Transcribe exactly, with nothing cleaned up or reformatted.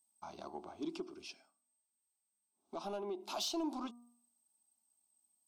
아, 야곱아 이렇게 부르셔요. 하나님이 다시는 부르지